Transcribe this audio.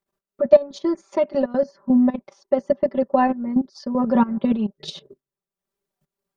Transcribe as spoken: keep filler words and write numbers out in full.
Potential settlers who met specific requirements were granted each.